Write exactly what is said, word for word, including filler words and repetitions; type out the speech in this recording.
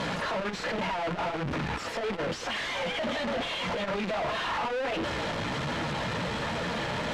colors could have um, flavors. There we go. All right.